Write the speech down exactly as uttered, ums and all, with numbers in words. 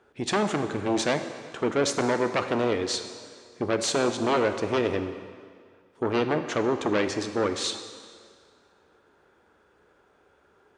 He turned from Cahusac to address the mob of buccaneers, who had surged nearer to hear him, for he had not troubled to raise his voice.